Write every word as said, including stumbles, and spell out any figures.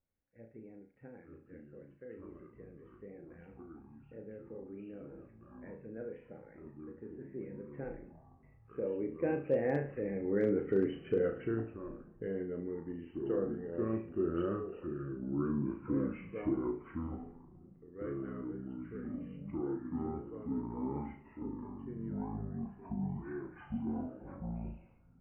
at the end of time. Therefore, it's very easy to understand now, and therefore we know as another sign that this is the end of time. So we've got that, and we're in the first chapter, and I'm going to be starting out. Got that, and we're in the first chapter. But right now, let's pray. Father God, continuing